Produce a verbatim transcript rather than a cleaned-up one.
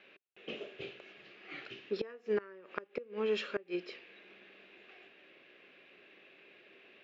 Я знаю, а ты можешь ходить.